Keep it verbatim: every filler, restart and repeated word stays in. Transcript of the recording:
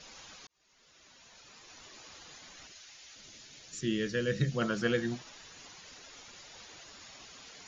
Sí, ese le, bueno, ese le digo.